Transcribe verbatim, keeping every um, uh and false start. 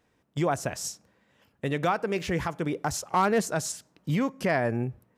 you assess. And you got to make sure you have to be as honest as you can